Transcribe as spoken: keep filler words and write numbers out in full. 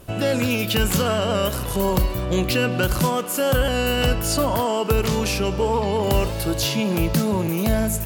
دلی که زخم خورد، اون که به خاطر تو آبروشو برد، تو چی میدونی از